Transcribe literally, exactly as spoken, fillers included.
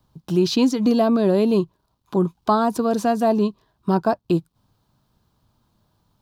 कितलींशींच डिलां मेळयलीं, पूण पांच वर्सां जालीं म्हाका एक्